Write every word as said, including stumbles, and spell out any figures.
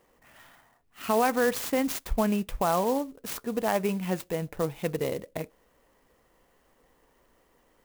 However, since twenty twelve, scuba diving has been prohibited